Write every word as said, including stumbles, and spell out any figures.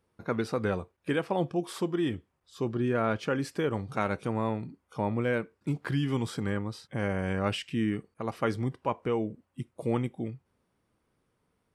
na cabeça dela. Queria falar um pouco sobre, sobre a Charlize Theron, cara, que é uma, que é uma mulher incrível nos cinemas. É, eu acho que ela faz muito papel icônico.